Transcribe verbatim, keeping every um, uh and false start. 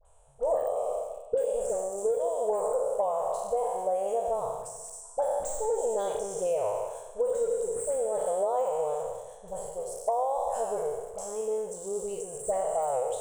Good. It was a little work art that lay in a box, a toy nightingale, which was to sing like a live one, but it was all covered in diamonds, rubies, and sapphires.